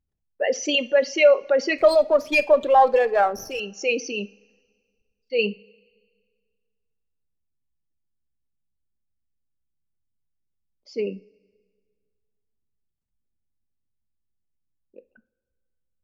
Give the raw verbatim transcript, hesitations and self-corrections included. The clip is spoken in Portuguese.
Sim, pareceu, pareceu que ele não conseguia controlar o dragão. Sim, sim, sim. Sim. Sim.